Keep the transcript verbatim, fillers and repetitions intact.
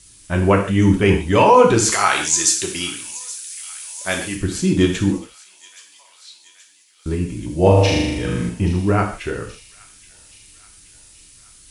And what do you think your disguise is to be? And he proceeded to... Lady watching him in rapture.